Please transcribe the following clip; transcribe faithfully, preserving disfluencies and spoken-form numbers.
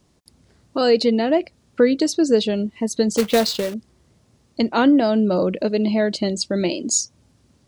While a genetic predisposition has been suggested, an unknown mode of inheritance remains.